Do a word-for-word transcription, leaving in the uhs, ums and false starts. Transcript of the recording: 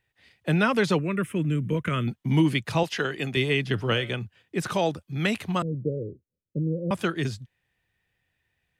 And now there's a wonderful new book on movie culture in the age of Reagan. It's called Make My Day, and the author is